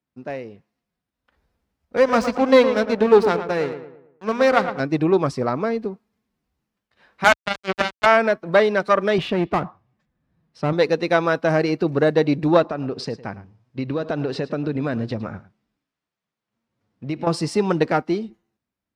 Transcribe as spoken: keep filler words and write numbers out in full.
Santai. Eh masih kuning, nanti dulu santai. Memerah, nanti dulu masih lama itu. Hatta baina qarnai syaitan. Sampai ketika matahari itu berada di dua tanduk setan. Di dua tanduk setan itu di mana jamaah? Di posisi mendekati